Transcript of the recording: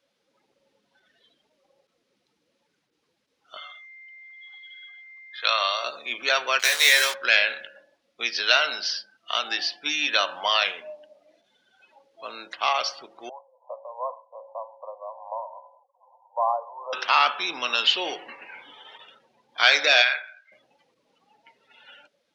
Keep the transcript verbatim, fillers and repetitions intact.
So, if you have got any aeroplane which runs on the speed of mind, panthas tu ko satavasta sampradamma vayurathapi manaso, either